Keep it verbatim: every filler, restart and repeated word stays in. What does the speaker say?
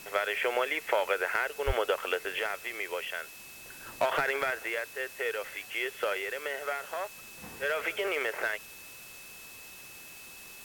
کشور شمالی فاقد هر گونه مداخلات جوی می باشند. آخرین وضعیت ترافیکی سایر محورها: ترافیک نیمه سنگ